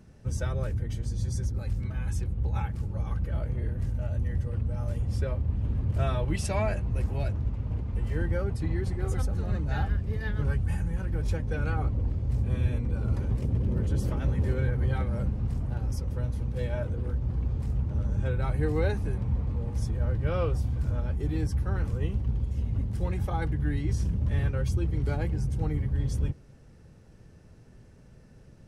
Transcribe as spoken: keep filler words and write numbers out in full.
the satellite pictures, it's just this like massive black rock out here uh, near Jordan Valley. So uh, we saw it like what, a year ago, two years ago, something or something like that. that. Yeah. We're like, man, we gotta go check that out, and uh, we're just finally doing it. We have a, uh, some friends from Payette that we're uh, headed out here with, and we'll see how it goes. Uh, it is currently twenty-five degrees, and our sleeping bag is a twenty degree sleep.